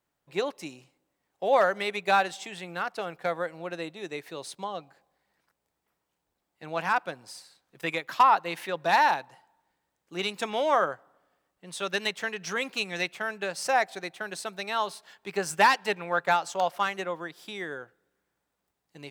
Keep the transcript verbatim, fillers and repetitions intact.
guilty. Or maybe God is choosing not to uncover it, and what do they do? They feel smug. And what happens? If they get caught, they feel bad, leading to more. And so then they turn to drinking, or they turn to sex, or they turn to something else because that didn't work out, so I'll find it over here. And they